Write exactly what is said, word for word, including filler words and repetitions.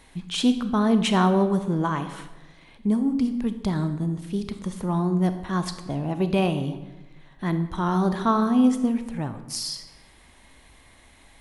cheek by jowl with life, no deeper down than the feet of the throng that passed there every day, and piled high as their throats.